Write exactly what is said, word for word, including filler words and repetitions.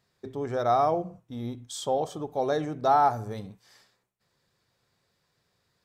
diretor-geral e sócio do Colégio Darwin.